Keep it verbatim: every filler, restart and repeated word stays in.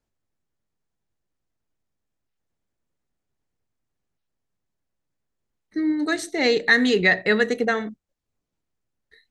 Hum, gostei. Amiga, eu vou ter que dar um,